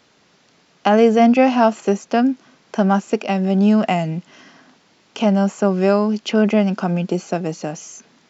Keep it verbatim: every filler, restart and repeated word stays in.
Alexandra Health System Temasek Avenue and Canossaville Children and Community Services